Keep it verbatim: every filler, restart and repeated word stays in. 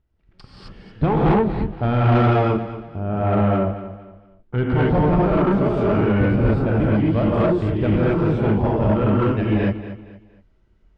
Donc, euh, euh, un comportement, ça, ça, ça, ça, ça, c'est quelqu'un qui se comporte derrière.